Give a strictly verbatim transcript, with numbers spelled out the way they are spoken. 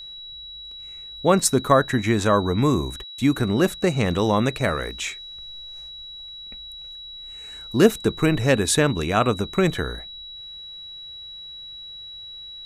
Once the cartridges are removed, you can lift the handle on the carriage. Lift the print head assembly out of the printer.